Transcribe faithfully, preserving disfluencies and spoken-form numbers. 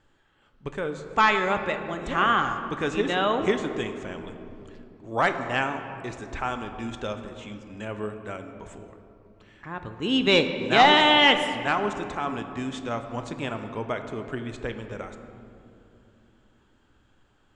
Because fire up at one time. Because you here's, know? here's the thing, family. Right now is the time to do stuff that you've never done before. I believe it. Now, yes. Now is the time to do stuff. Once again, I'm going to go back to a previous statement that I